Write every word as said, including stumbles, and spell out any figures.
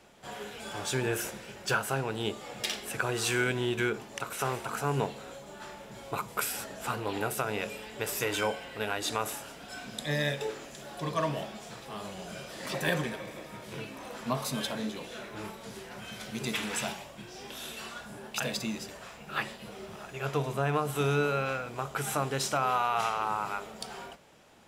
楽しみです。じゃあ最後に世界中にいるたくさんたくさんのマックスファンの皆さんへメッセージをお願いします。えー、これからもあの型破りな、うん、マックスのチャレンジを、うん、見ていてください。期待していいですよ。はい、はい、ありがとうございます。マックスさんでした。